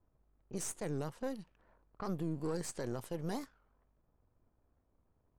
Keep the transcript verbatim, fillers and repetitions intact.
I stedet for. Kan du gå i stedet for meg?